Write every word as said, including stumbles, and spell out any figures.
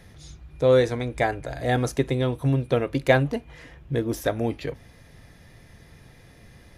Todo eso me encanta. Además que tenga como un tono picante, me gusta mucho.